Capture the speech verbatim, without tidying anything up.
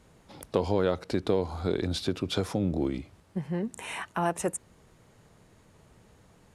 toho, jak tyto instituce fungují. Mm-hmm. Ale před